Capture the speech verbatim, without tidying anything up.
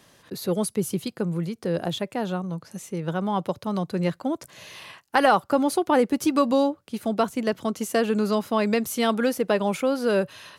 seront spécifiques, comme vous le dites, à chaque âge, hein. Donc ça, c'est vraiment important d'en tenir compte. Alors, commençons par les petits bobos qui font partie de l'apprentissage de nos enfants. Et même si un bleu, c'est pas grand-chose, euh,